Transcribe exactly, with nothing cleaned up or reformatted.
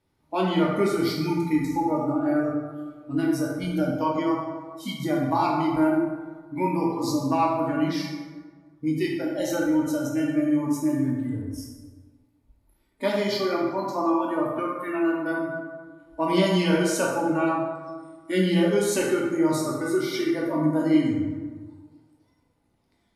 annyira közös múltként fogadna el a nemzet minden tagja, higgyen bármiben, gondolkozzon bárhogyan is, mint éppen ezernyolcszáznegyvennyolc negyvenkilenc. Kevés olyan pont van a magyar történelemben, ami ennyire összefogná, ennyire összekötni azt a közösséget, amiben élünk.